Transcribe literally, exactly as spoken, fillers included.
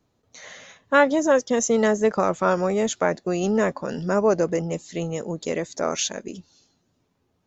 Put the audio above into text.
هرگز از کسی نزد کارفرمایش بدگویی نکن مبادا به نفرین او گرفتار شوی.